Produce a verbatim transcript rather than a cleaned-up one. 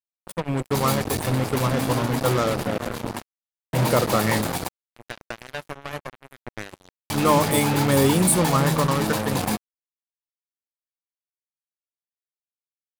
son mucho más, son mucho más económicas la, la, en Cartagena. No, en Medellín son más económicas que en